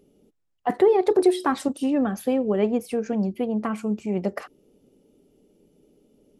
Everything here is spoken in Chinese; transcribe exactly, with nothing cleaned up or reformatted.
啊，对呀，这不就是大数据嘛？所以我的意思就是说，你最近大数据的看。